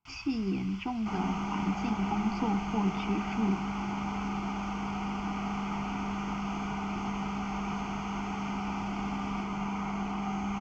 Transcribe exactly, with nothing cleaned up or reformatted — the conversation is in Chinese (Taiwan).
气严重的环境工作或居住。